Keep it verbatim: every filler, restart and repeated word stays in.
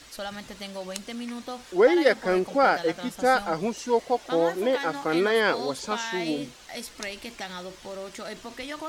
Solamente tengo veinte minutos. We ya kankwa ekita ahunsuo koko ne afanan a wasasu spray que están a dos por ocho. El porque yo